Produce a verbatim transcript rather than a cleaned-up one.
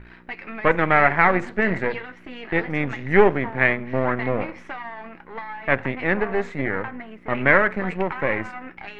Like but no matter how he spends it, it means you'll be paying more and more. At the end of this year, Americans will face